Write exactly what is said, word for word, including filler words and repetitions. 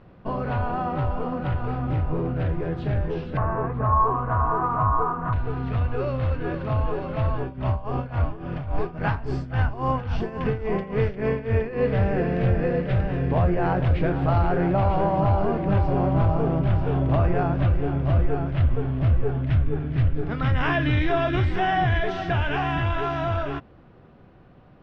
باید که فریاد بزنم، باید من علی و دوستش دارم.